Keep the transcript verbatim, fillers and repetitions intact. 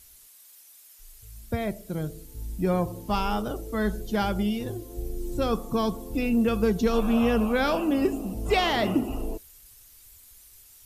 Petrus, your father, first Javier, so-called king of the Jovian realm, is dead.